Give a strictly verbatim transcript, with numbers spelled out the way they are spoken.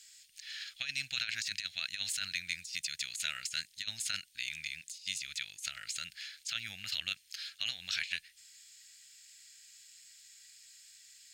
欢迎您拨打热线电话幺三零零七九九三二三幺三零零七九九三二三参与我们的讨论。好了，我们还是